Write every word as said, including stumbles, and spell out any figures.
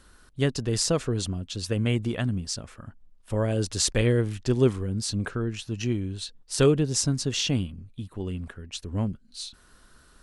Yet did they suffer as much as they made the enemy suffer. For as despair of deliverance encouraged the Jews, so did a sense of shame equally encourage the Romans.